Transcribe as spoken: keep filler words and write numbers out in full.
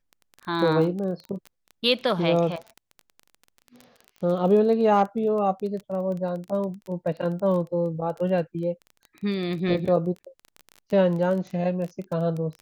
तो हाँ, वही मैं सोच ये तो कि है और खैर। हाँ, अभी मतलब कि आप ही हो, आप ही से थोड़ा बहुत जानता हूँ वो पहचानता हूँ तो बात हो जाती है। हम्म, नहीं हम्म। तो अभी से अनजान शहर में से कहाँ दोस्त